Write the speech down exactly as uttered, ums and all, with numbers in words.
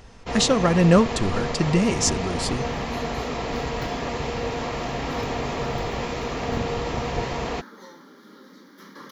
"I shall write a note to her today," said Lucy.